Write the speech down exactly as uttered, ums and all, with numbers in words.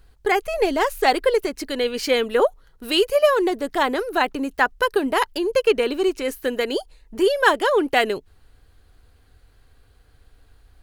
ప్రతి నెల సరుకులు తెచ్చుకునే విషయంలో వీధిలో ఉన్న దుకాణం వాటిని తప్పకుండా ఇంటికి డెలివరీ చేస్తుందని ధీమాగా ఉంటాను.